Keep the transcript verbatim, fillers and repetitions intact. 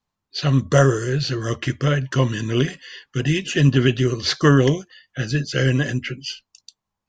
Some burrows are occupied communally, but each individual squirrel has its own entrance.